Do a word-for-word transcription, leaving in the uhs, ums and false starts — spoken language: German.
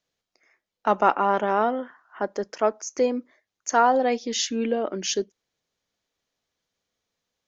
Aber Arar hatte trotzdem zahlreiche Schüler und Schützen.